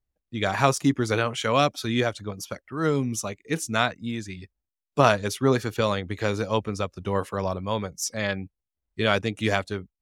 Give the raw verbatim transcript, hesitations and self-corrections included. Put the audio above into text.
You got housekeepers that don't show up, so you have to go inspect rooms. Like, it's not easy, but it's really fulfilling because it opens up the door for a lot of moments. And, you know, I think you have to